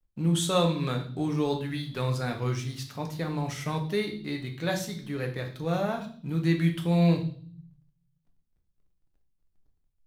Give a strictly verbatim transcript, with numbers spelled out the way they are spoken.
Nous sommes aujourd'hui dans un registre entièrement chanté et des classiques du répertoire. Nous débuterons